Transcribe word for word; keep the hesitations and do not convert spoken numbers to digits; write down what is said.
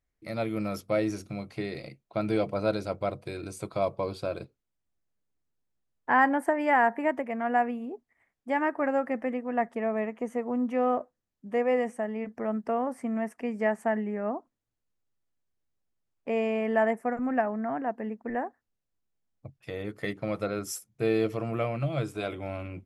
En algunos países como que cuando iba a pasar esa parte les tocaba pausar. Ah, no sabía, fíjate que no la vi. Ya me acuerdo qué película quiero ver, que según yo debe de salir pronto, si no es que ya salió. Eh, la de Fórmula Uno, la película. Ok, ok, como tal es de Fórmula uno, es de algún